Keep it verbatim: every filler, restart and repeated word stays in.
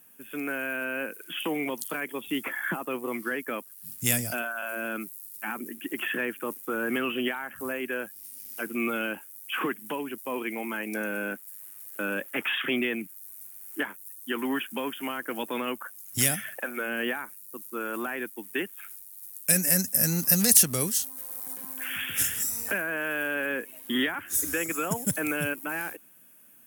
Het is een uh, song wat vrij klassiek gaat over een break-up. Ja, ja. Uh, ja ik, ik schreef dat uh, inmiddels een jaar geleden uit een uh, soort boze poging om mijn uh, uh, ex-vriendin ja, jaloers, boos te maken, wat dan ook. Ja. En uh, ja, dat uh, leidde tot dit. En, en, en, en werd ze boos? Uh, ja, ik denk het wel. En uh, nou ja...